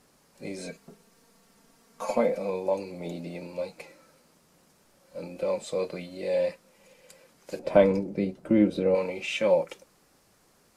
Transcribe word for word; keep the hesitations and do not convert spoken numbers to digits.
These are quite a long medium, like, and also the uh, the tang the grooves are only short,